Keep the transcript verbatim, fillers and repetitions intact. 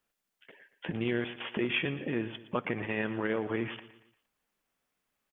The nearest station is Buckenham railway station.